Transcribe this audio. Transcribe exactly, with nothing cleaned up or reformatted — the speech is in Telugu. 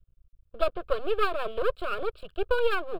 గత కొన్ని వారాల్లో చాలా చిక్కిపోయావు.